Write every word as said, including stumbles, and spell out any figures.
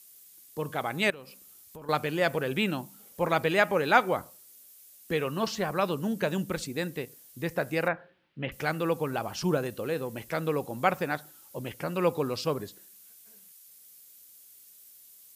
por Cabañeros, por la pelea por el vino, por la pelea por el agua. Pero no se ha hablado nunca de un presidente de esta tierra mezclándolo con la basura de Toledo, mezclándolo con Bárcenas o mezclándolo con los sobres.